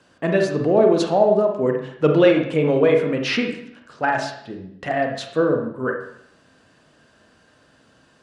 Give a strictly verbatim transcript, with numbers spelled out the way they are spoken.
And as the boy was hauled upward, the blade came away from its sheath, clasped in Tad's firm grip.